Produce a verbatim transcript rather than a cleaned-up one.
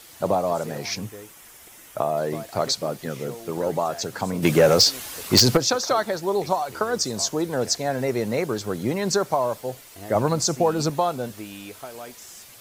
about automation. Uh, he talks about, you know, the, the robots are coming to get us. He says, but Shustark has little currency in Sweden or its Scandinavian neighbors where unions are powerful, government support is abundant.